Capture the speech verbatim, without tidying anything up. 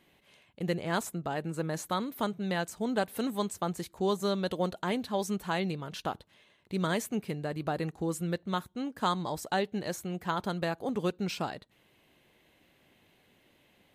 In den ersten beiden Semestern fanden mehr als hundertfünfundzwanzig Kurse mit rund tausend Teilnehmern statt. Die meisten Kinder, die bei den Kursen mitmachten, kamen aus Altenessen, Katernberg und Rüttenscheid.